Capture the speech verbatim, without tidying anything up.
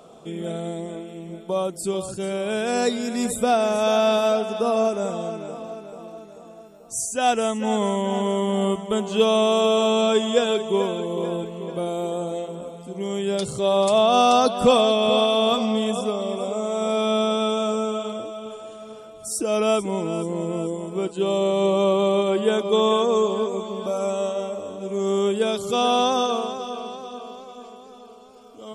با تو خیلی فرق دارم، سرمو به جای گنبد روی خاکا میذارم، سرمو به جای گنبد روی خاک